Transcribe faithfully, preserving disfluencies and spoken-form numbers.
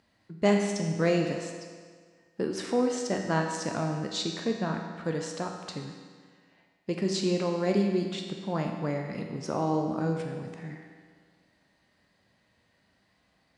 best and bravest, but was forced at last to own that she could not put a stop to it, because she had already reached the point where it was all over with her.